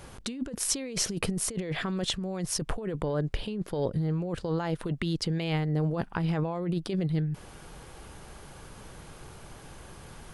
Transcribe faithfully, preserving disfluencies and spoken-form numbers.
Do but seriously consider how much more insupportable and painful an immortal life would be to man than what I have already given him.